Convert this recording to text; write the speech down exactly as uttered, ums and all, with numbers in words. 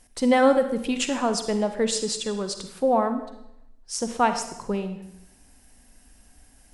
To know that the future husband of her sister was deformed sufficed the queen.